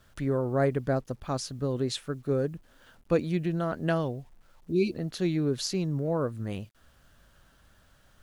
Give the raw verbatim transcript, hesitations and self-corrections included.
You are right about the possibilities for good, but you do not know. Wait until you have seen more of me.